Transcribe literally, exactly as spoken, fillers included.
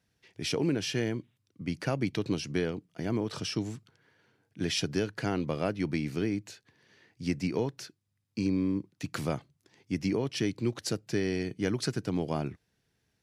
לשאול מנשה, בעיקר בעיתות משבר, היה מאוד חשוב לשדר כאן ברדיו בעברית, ידיעות עם תקווה. ידיעות שיתנו קצת, יעלו קצת את המורל.